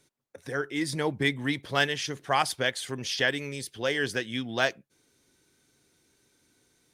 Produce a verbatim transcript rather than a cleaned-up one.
there is no big replenish of prospects from shedding these players that you let